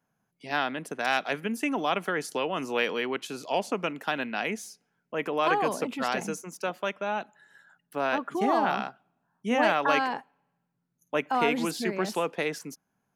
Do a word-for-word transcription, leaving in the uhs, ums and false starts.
Yeah, I'm into that. I've been seeing a lot of very slow ones lately, which has also been kind of nice. Like a lot oh, of good surprises and stuff like that. But oh, cool. yeah, yeah, what, like uh, like oh, Pig was, was super slow paced and